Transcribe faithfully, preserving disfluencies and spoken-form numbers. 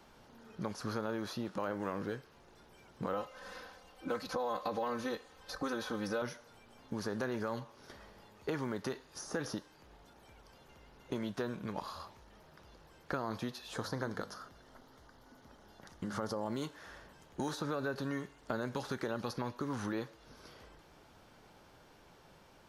Donc si vous en avez aussi, pareil, vous l'enlevez. Voilà. Donc il faut avoir enlevé ce que vous avez sur le visage, vous allez dans les gants, et vous mettez celle-ci. Et mitaine noire. quarante-huit sur cinquante-quatre. Une fois les avoir mis, vous sauvegardez la tenue à n'importe quel emplacement que vous voulez.